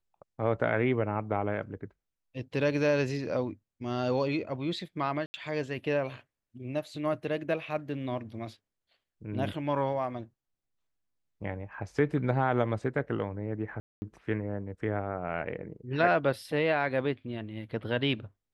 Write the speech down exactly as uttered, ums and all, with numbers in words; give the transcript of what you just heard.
اه تقريبا عدى عليا قبل كده. التراك ده لذيذ قوي. ما هو ي- ابو يوسف ما عملش حاجه زي كده لح- من نفس نوع التراك ده لحد النهارده مثلا، من مم. اخر مره هو عمل. يعني حسيت انها لمستك الاغنيه دي، حسيت فين يعني فيها يعني حاجه. لا بس هي عجبتني يعني، هي كانت غريبه.